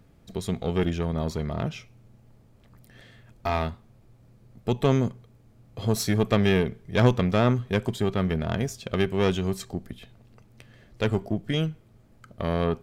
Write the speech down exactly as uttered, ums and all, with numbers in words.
spôsobom overí, že ho naozaj máš. A potom ho si ho tam vie, ja ho tam dám, Jakub si ho tam vie nájsť a vie povedať, že ho chce kúpiť. Tak ho kúpi,